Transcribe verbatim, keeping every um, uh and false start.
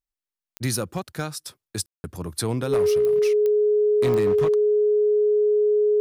Dieser Podcast ist eine Produktion der Lauscher Lounge. In den Pod